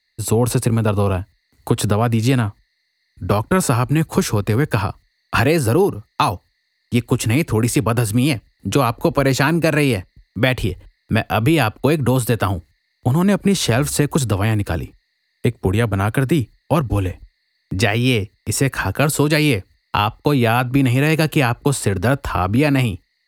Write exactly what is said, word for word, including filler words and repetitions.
जोर से सिर में दर्द हो रहा है, कुछ दवा दीजिए ना। डॉक्टर साहब ने खुश होते हुए कहा, अरे जरूर आओ, ये कुछ नहीं थोड़ी सी बदहजमी है जो आपको परेशान कर रही है। बैठिए, मैं अभी आपको एक डोज देता हूं। उन्होंने अपनी शेल्फ से कुछ दवाइयां निकाली, एक पुड़िया बनाकर दी और बोले, जाइए इसे खाकर सो जाइए। आपको याद भी नहीं रहेगा कि आपको सिरदर्द था भी या नहीं।